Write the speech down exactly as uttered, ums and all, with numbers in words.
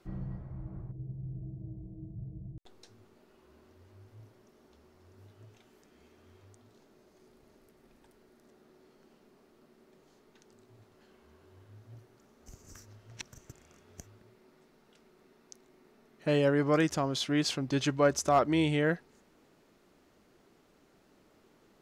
Hey everybody, Thomas Reese from Digibytes dot me here.